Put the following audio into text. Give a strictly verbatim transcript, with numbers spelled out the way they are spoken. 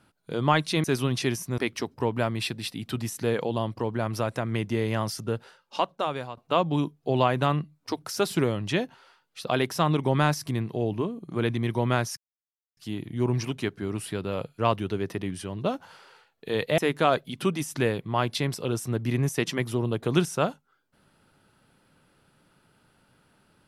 Mike James sezon içerisinde pek çok problem yaşadı. İşte Itudis'le olan problem zaten medyaya yansıdı. Hatta ve hatta bu olaydan çok kısa süre önce işte Alexander Gomelski'nin oğlu Vladimir Gomelski yorumculuk yapıyor Rusya'da, radyoda ve televizyonda. Eğer C S K A Itudis'le Mike James arasında birini seçmek zorunda kalırsa